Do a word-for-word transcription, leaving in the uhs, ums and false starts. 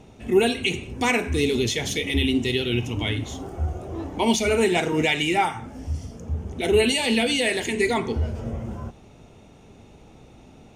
Rural es parte de lo que se hace en el interior de nuestro país. Vamos a hablar de la ruralidad. La ruralidad es la vida de la gente de campo.